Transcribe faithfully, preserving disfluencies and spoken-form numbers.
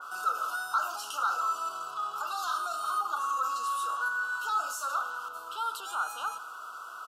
믿어요. 아들 지켜봐요. 달력에 한 번, 한 번만 그리고 해주십시오. 피아노 있어요? 피아노 칠 줄 아세요?